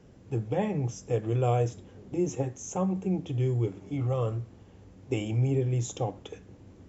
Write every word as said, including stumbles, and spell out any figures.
The banks that realized this had something to do with Iran, they immediately stopped it.